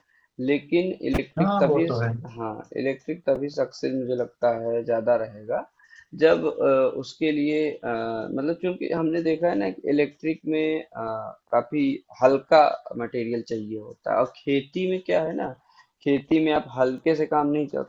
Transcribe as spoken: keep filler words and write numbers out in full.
लेकिन इलेक्ट्रिक हाँ वो तभी, तो है। हाँ इलेक्ट्रिक तभी सक्सेस मुझे लगता है ज्यादा रहेगा जब अ, उसके लिए अ, मतलब क्योंकि हमने देखा है ना कि इलेक्ट्रिक में अ, काफी हल्का मटेरियल चाहिए होता है और खेती में क्या है ना, खेती में आप हल्के से काम नहीं कर